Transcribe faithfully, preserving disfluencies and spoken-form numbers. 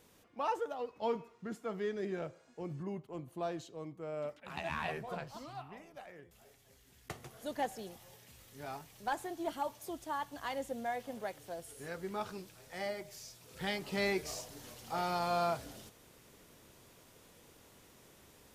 Was denn? Und Mister Vene hier. Und Blut und Fleisch und... Äh, Alter Schwede, ey. So, Kassim. Ja? Was sind die Hauptzutaten eines American Breakfasts? Ja, wir machen Eggs, Pancakes, äh...